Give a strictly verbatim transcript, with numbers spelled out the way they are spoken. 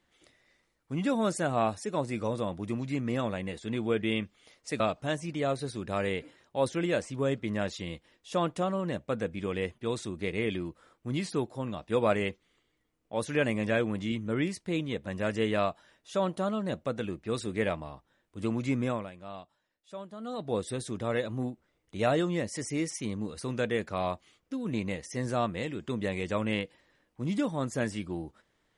ဝန်ကြီးချုပ်ဟွန်ဆန်ဟာစစ်ကောင်စီခေါင်းဆောင်ဗိုလ်ချုပ်မှူးကြီးမင်းအောင်လှိုင်နဲ့ဆွေးနွေးပွဲအတွင်းစစ်ကဖမ်းဆီးတရားစွဲဆိုထားတဲ့ဩစတြေးလျစီးပွားရေးပညာရှင် Sean Turnell နဲ့ပတ်သက်ပြီးတော့လည်းပြောဆိုခဲ့တယ်လို့ဝန်ကြီး Sokhonn ကပြောပါတယ်။ဩစတြေးလျနိုင်ငံခြားရေးဝန်ကြီး Marise Payne ရဲ့ပန်ကြားချက်အရ Sean Turnell နဲ့ပတ်သက်လို့ပြောဆိုခဲ့တာမှာဗိုလ်ချုပ်မှူးကြီးမင်းအောင်လှိုင်က Sean Turnell အပေါ်ဆွဲဆိုထားတဲ့အမှုတရားရုံးရဲ့စစ်ဆေးစီရင်မှုအဆုံးသတ်တဲ့အခါသူ့အနေနဲ့စဉ်းစားမယ်လို့တုံ့ပြန်ခဲ့ကြောင်းနဲ့ဝန်ကြီးချုပ်ဟွန်ဆန်စီကို